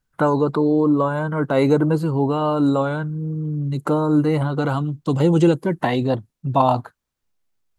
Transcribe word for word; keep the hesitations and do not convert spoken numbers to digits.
होगा तो लॉयन और टाइगर में से होगा। लॉयन निकाल दे अगर हम, तो भाई मुझे लगता है टाइगर, बाघ।